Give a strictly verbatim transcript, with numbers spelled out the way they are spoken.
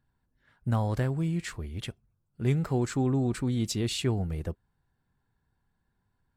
脑袋微垂着，领口处露出一截秀美的